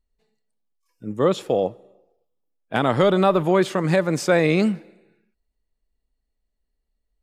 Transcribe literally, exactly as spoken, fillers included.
In verse four, and I heard another voice from heaven saying,